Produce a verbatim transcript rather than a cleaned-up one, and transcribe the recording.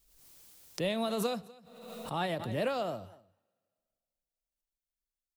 電話だぞ、早く出ろ。